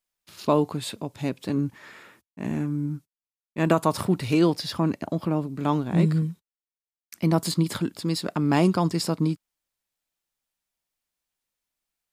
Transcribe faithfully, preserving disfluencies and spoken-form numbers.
focus op hebt. En um, ja, dat dat goed heelt is gewoon ongelooflijk belangrijk. Mm-hmm. En dat is niet, tenminste aan mijn kant is dat niet